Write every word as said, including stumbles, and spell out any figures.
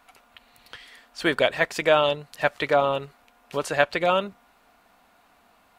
So we've got hexagon, heptagon. What's a heptagon?